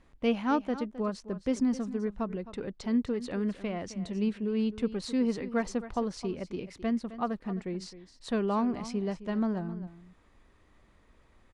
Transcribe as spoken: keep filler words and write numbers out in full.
They held that it was the business of the Republic to attend to its own affairs and to leave Louis to pursue his aggressive policy at the expense of other countries, so long as he left them alone.